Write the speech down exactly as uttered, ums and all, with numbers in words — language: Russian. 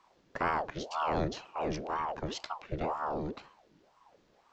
Как сделать из банковских переводов?